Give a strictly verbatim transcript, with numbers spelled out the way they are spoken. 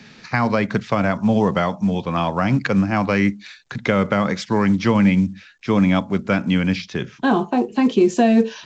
how they could find out more about More Than Our Rank and how they could go about exploring joining joining up with that new initiative. Oh, thank, thank you. So